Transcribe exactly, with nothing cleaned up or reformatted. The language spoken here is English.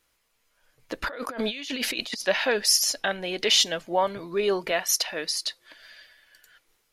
The program usually features the hosts and the addition of one real guest host.